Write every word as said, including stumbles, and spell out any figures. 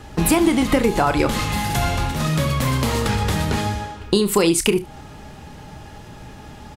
Aziende del territorio. Info e iscrizioni.